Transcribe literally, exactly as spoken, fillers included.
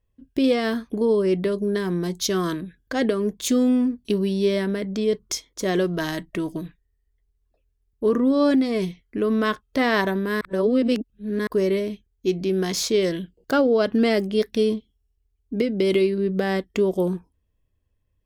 Peya gur i dog nam macon ka dong cung i wi yeya madit calo bar tuku. Orwone lumak tara man dok wibi kwede i di macel ka wot me agiki bebedo i wi bar tuku.